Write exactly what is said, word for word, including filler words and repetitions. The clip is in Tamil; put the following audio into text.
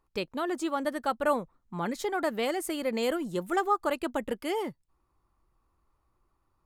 டெக்னாலஜி வந்ததுக்கு அப்புறம் மனுஷனோட வேலை செய்யற நேரம் எவ்வளவோ குறைக்கப்பட்டிருக்கு.